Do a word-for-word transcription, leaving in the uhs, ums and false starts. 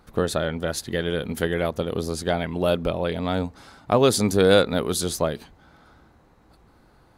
Of course, I investigated it and figured out that it was this guy named Leadbelly, and I, I listened to it, and it was just like,